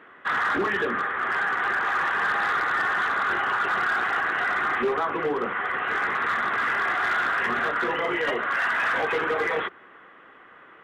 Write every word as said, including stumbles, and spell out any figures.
William. Leonardo Moura. Marcação Gabriel. Falta do Gabriel.